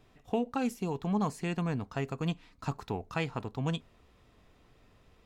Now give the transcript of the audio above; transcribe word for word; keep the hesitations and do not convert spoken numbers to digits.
法改正を伴う制度面の改革に各党会派とともに